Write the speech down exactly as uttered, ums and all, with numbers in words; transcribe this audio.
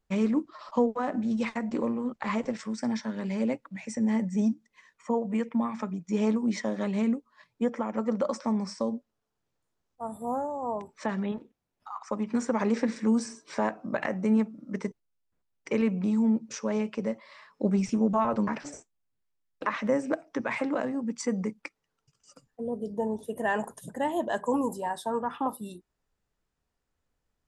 له. هو بيجي حد يقول له هات الفلوس انا اشغلها لك بحيث انها تزيد، فهو بيطمع فبيديها له ويشغلها له، يطلع الراجل ده اصلا نصاب. اها. فاهمين؟ فبيتنصب عليه في الفلوس، فبقى الدنيا بتتقلب بيهم شوية كده وبيسيبوا بعض ومش عارفة. الأحداث بقى بتبقى حلوة قوي وبتشدك. حلوة جدا الفكرة، انا كنت فاكراها هيبقى كوميدي عشان رحمة فيه.